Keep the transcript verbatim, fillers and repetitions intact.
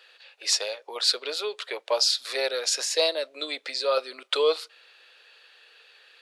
Isso é ouro sobre azul, porque eu posso ver essa cena no episódio no todo